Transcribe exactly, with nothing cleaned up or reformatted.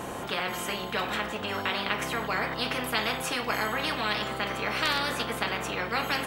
gift, so you don't have to do any extra work. You can send it to wherever you want. You can send it to your house, you can send it to your girlfriend's